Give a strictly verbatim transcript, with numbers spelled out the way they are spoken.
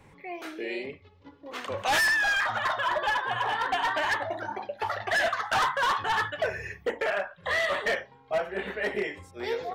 Three, four. Yeah. Okay, wipe your face.